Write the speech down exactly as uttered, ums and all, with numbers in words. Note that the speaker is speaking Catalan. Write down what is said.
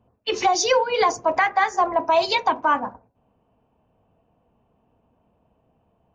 I fregiu-hi les patates amb la paella tapada.